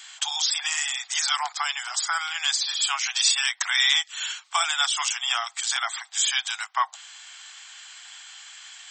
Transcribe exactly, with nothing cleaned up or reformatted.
Tous, il est dix heures en temps universel. Une institution judiciaire créée par les Nations Unies a accusé l'Afrique du Sud de ne pas